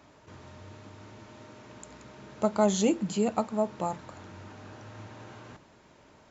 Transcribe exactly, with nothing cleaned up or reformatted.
покажи где аквапарк